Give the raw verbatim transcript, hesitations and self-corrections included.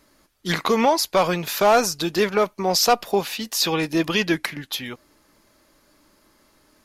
Il commence par une phase de développement saprophyte sur les débris de culture.